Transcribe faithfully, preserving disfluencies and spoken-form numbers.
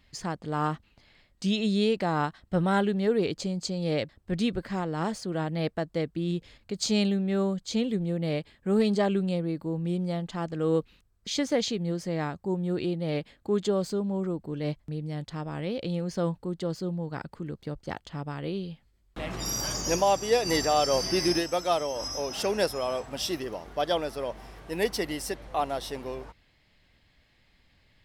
စသလားဒီအရေးကဗမာလူမျိုးတွေအချင်းချင်းရဲ့ပဋိပက္ခလားဆိုတာနဲ့ပတ်သက်ပြီးကချင်လူမျိုးချင်းလူမျိုးနဲ့ရိုဟင်ဂျာလူငယ်တွေကိုမေးမြန်းထားသလိုရှစ်ဆက်ရှိမျိုးဆရာကိုမျိုးအေးနဲ့ကိုကျော်စိုးမိုးတို့ကိုလည်းမေးမြန်းထားပါတယ်အရင်ဦးဆုံးကိုကျော်စိုးမိုးကအခုလိုပြောပြထားပါတယ်မြန်မာပြည်ရဲ့အနေအထားကတော့ပြည်သူတွေဘက်ကတော့ဟိုရှုံးနေဆိုတာတော့မရှိသေးပါဘူး။ဘာကြောင့်လဲဆိုတော့ယနေ့ချိန်ဒီစစ်အာဏာရှင်ကို